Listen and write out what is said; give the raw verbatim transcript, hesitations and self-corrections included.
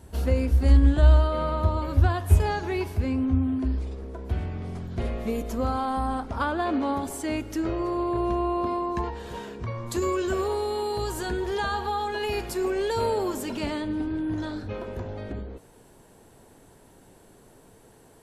Faith in love, that's everything. Victoire à la mort, c'est tout. To lose and love only to lose again.